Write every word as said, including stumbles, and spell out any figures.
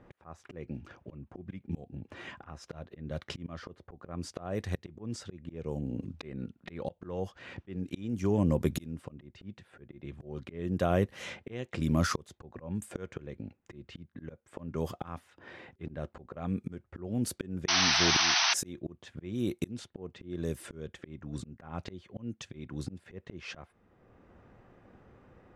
Fastlegen und publik machen. Als das in das Klimaschutzprogramm steht, hat die Bundesregierung den die Obloch bin ein Jahr noch Beginn von der Tit, für die die wohl gelten deit, er Klimaschutzprogramm vorzulegen. Die Tit löppt von doch ab. In das Programm mit Plons bin wen, wo die C O zwei Insportele für zweitausenddreißig und zweitausendvierzig schafft.